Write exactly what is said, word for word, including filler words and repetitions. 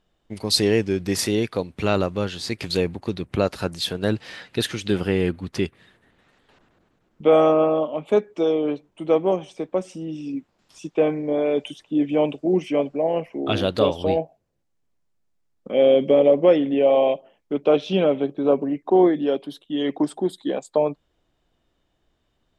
Vous me conseillerez de d'essayer comme plat là-bas? Je sais que vous avez beaucoup de plats traditionnels. Qu'est-ce que je devrais goûter? Ben, en fait, euh, tout d'abord, je sais pas si, si tu aimes tout ce qui est viande rouge, viande blanche Ah, ou j'adore, oui. poisson. Euh, ben, là-bas, il y a le tagine avec des abricots, il y a tout ce qui est couscous qui est un stand.